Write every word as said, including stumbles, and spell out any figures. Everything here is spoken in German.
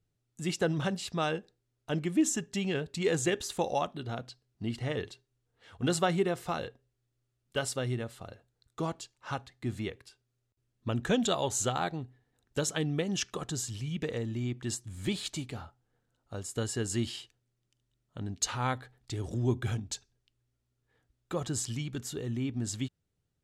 sich dann manchmal an gewisse Dinge, die er selbst verordnet hat, nicht hält. Und das war hier der Fall. Das war hier der Fall. Gott hat gewirkt. Man könnte auch sagen, dass ein Mensch Gottes Liebe erlebt, ist wichtiger, als dass er sich einen Tag der Ruhe gönnt. Gottes Liebe zu erleben ist wichtig.